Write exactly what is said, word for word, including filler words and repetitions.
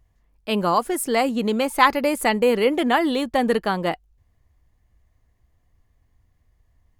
எங்க ஆபீஸ்ல இனிமே சாட்டர்டே, சண்டே ரெண்டு நாள் லீவ் தந்திருக்காங்க.